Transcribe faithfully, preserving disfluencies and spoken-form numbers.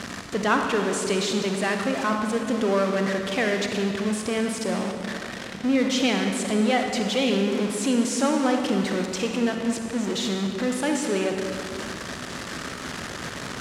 The doctor was stationed exactly opposite the door when her carriage came to a standstill. Mere chance, and yet to Jane it seemed so like him to have taken up his position precisely at the